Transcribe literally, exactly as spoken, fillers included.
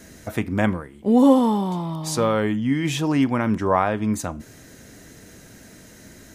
memory. Whoa. So usually when I'm driving somewhere,